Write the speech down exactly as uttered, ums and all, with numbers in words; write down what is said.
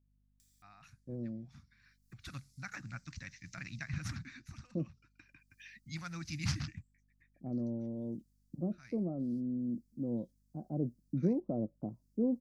あでも、うん、でもちょっと仲良くなっときたいって誰かいないな、その今のうちに。あのー、バットマンの、はい、あ, あれ、ジョーカーだった。ジョー